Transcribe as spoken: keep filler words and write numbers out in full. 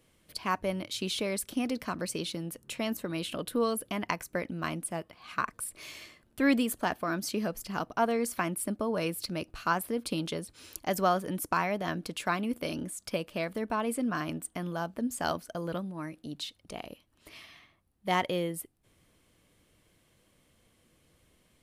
happen, she shares candid conversations, transformational tools, and expert mindset hacks. Through these platforms, she hopes to help others find simple ways to make positive changes, as well as inspire them to try new things, take care of their bodies and minds, and love themselves a little more each day. That is